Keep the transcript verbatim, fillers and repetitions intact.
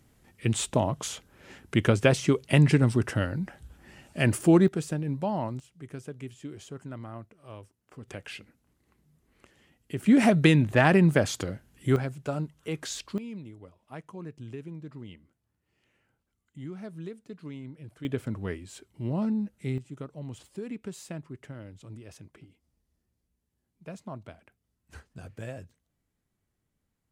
in stocks because that's your engine of return, and forty percent in bonds because that gives you a certain amount of protection. If you have been that investor, you have done extremely well. I call it living the dream. You have lived the dream in three different ways. One is you got almost thirty percent returns on the S and P. That's not bad. Not bad.